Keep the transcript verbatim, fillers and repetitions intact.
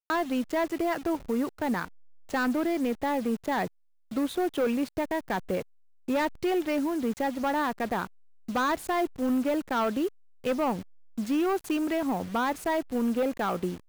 ᱟᱨ recharge ᱨᱮᱭᱟᱜ ᱫᱚ ᱦᱩᱭᱩᱜ ᱠᱟᱱᱟ ᱪᱟᱸᱫᱳ ᱨᱮ ᱱᱮᱛᱟᱨ ᱨᱤᱪᱟᱨᱡᱽ ᱫᱩᱥᱚ ᱪᱚᱞᱞᱤᱥ ᱴᱟᱠᱟ ᱠᱟᱛᱮᱫ᱾ ᱮᱭᱟᱨᱴᱮᱞ ᱨᱮᱦᱚᱸᱧ ᱨᱤᱪᱟᱨᱡᱽ ᱵᱟᱲᱟ ᱟᱠᱟᱫᱟ ᱵᱟᱨ ᱥᱟᱭ ᱯᱩᱱ ᱜᱮᱞ ᱠᱟᱣᱰᱤ ᱮᱵᱚᱝ ᱡᱤᱭᱳ ᱥᱤᱢ ᱨᱮᱦᱚᱸ ᱵᱟᱨ ᱥᱟᱭ ᱯᱩᱱ ᱜᱮᱞ ᱠᱟᱣᱰᱤ᱾